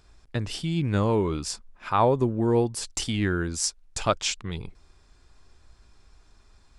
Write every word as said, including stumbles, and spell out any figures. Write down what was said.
And he knows how the world's tears touched me.